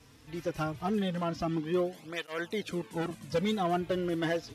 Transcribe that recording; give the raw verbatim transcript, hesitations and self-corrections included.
तथा अन्य निर्माण सामग्रियों में रॉयल्टी छूट और जमीन आवंटन में महज